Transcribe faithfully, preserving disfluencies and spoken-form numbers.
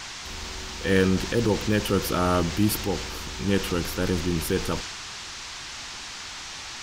And ad hoc networks are bespoke networks that have been set up